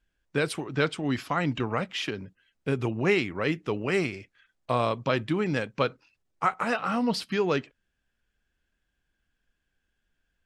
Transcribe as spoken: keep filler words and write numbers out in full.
That's where that's where we find direction, uh, the way, right? The way uh, by doing that. But I, I almost feel like